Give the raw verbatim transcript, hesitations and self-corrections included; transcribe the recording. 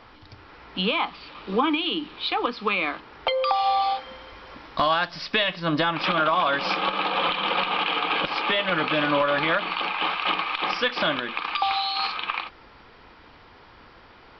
Yes, one E. Show us where. Oh, I have to spin it because I'm down to two hundred dollars. A spin would have been in order here. six hundred.